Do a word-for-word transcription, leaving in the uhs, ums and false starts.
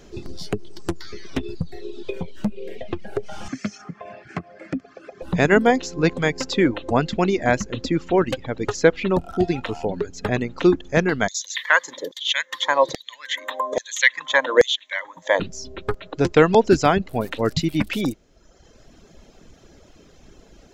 Enermax LiqMax two one twenty S and two forty have exceptional cooling performance and include Enermax's patented shunt channel technology and a second generation Batwin fans. The Thermal Design Point, or T D P,